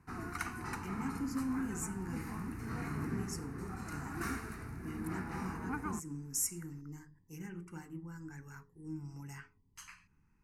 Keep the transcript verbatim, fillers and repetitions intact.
Ennaku z'omwezi nga omwezi ogwokutaano lwe lunaku lw'abakozi mu nsi yonna era lutwalibwa nga lwa kuwummula.